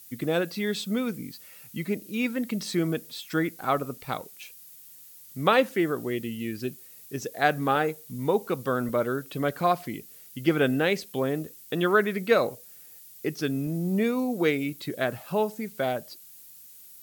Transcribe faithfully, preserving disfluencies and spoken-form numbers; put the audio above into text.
You can add it to your smoothies. You can even consume it straight out of the pouch. My favorite way to use it is to add my mocha burn butter to my coffee. You give it a nice blend and you're ready to go. It's a new way to add healthy fats